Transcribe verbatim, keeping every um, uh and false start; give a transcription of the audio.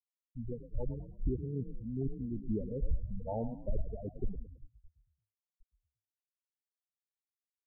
Dieser kommunizierende, zumutende Dialekt im Raum bleibt gleichgeblieben.